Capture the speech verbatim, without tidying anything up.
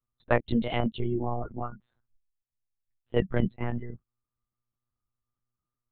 Expect him to answer you all at once, said Prince Andrew.